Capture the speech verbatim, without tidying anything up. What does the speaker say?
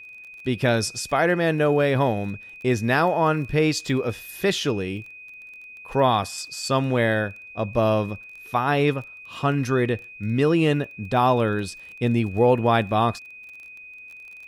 because Spider-Man No Way Home is now on pace to officially cross somewhere above five hundred million dollars in the worldwide box.